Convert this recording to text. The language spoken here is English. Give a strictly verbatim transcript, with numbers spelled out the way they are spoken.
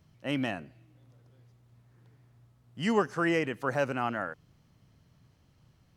Amen. You were created for heaven on earth.